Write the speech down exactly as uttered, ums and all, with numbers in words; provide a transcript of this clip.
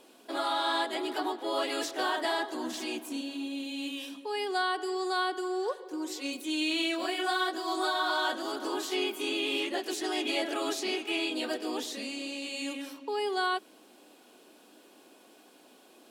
Ладненькому полюшка да тушите, ой, ладу, ладу, тушите, ой, ладу, ладу, тушите, да тушил и ветрушек и не вытушил, ой, ладу.